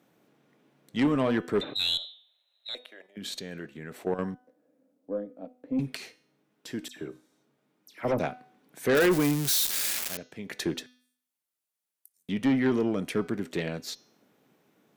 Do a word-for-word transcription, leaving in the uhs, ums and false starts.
You and all your personnel check your new standard uniform wearing a pink tutu. How about that? Fairy wings and a pink tutu. You do your little interpretive dance.